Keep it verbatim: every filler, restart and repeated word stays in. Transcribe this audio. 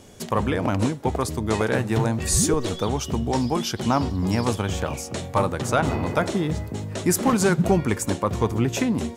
С проблемой мы, попросту говоря, делаем все для того, чтобы он больше к нам не возвращался. Парадоксально, но так и есть. Используя комплексный подход в лечении,